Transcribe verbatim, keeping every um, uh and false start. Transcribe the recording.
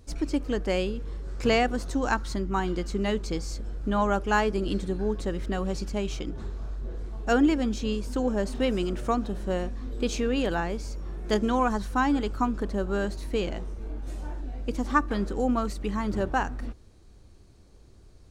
This particular day, Claire was too absent-minded to notice Nora gliding into the water with no hesitation. Only when she saw her swimming in front of her did she realize that Nora had finally conquered her worst fear. It had happened almost behind her back.